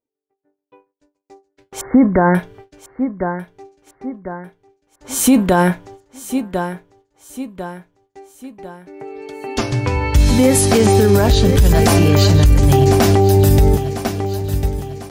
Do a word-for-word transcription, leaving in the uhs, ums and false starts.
Сюда, сюда, сюда, сюда, сюда, сюда, сюда. This is the Russian pronunciation of the name.